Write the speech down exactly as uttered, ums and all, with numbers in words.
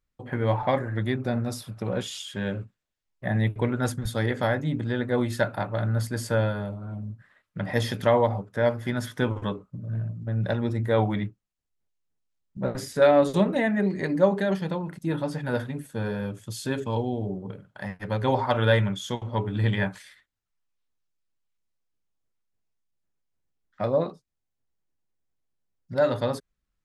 الصبح بيبقى حر جدا، الناس ما بتبقاش يعني، كل الناس مصيفة عادي، بالليل الجو يسقع بقى، الناس لسه ملحقش تروح وبتاع، في ناس بتبرد من قلبة الجو دي. بس أظن يعني الجو كده مش هيطول كتير، خلاص احنا داخلين في في الصيف أهو، هيبقى الجو حر دايما الصبح وبالليل يعني. خلاص. لا ده خلاص